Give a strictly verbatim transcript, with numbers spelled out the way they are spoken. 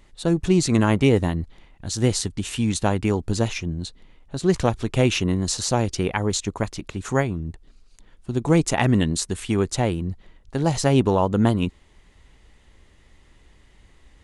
So pleasing an idea, then, as this of diffused ideal possessions has little application in a society aristocratically framed, for the greater eminence the few attain, the less able are the many